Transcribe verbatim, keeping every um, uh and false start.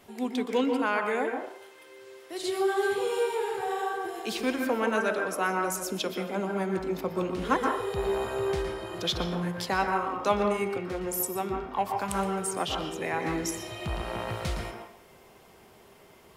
Gute Grundlage. Ich würde von meiner Seite aus sagen, dass es mich auf jeden Fall noch mehr mit ihm verbunden hat. Da standen halt Chiara und Dominik und wir haben das zusammen aufgehangen. Es war schon sehr süß.